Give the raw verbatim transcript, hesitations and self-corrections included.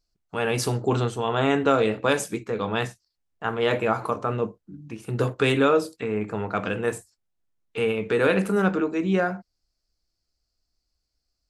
Bueno, hice un curso en su momento y después, viste, como es, a medida que vas cortando distintos pelos, eh, como que aprendes. Eh, pero él estando en la peluquería,